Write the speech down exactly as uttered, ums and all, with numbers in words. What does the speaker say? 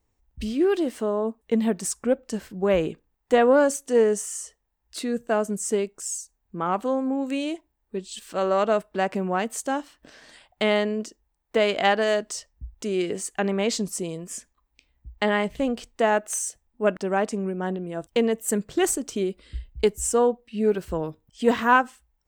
beautiful in her descriptive way. There was this two thousand six Marvel movie, which a lot of black and white stuff, and they added these animation scenes. And I think that's what the writing reminded me of. In its simplicity, it's so beautiful. You have